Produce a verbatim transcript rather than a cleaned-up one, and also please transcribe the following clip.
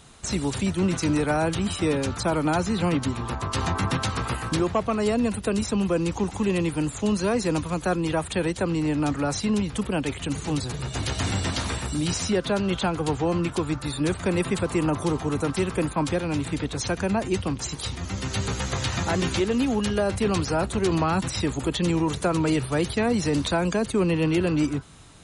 Tsy voafidy ny jeneraly tsara anazy Jean Ibile. Ny papana ihany ny antotanisa momba ny kolokolo eny anivan'ny fonja izay nampafantary ny rafitra iray tamin'ny herinandro lasiny ny tompona andraikitry ny fonja. Misy hatrany ny tranga vaovao amin'ny covid dix-neuf kanefa efa tena goragora tanteraka ny fampiarana ny fipetrasakana eto amintsika. Any ivelany olona telo amby zato ireo maty vokatry ny horohorontany mahery vaika izay nitranga teo anelanelany